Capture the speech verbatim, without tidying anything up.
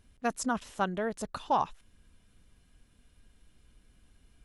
That's not thunder, it's a cough.